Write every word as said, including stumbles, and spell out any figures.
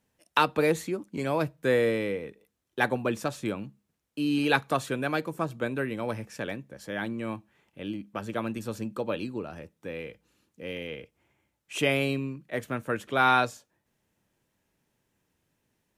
aprecio, you know, este, la conversación y la actuación de Michael Fassbender, you know, es excelente. Ese año él básicamente hizo cinco películas, este, eh, Shame, X-Men First Class,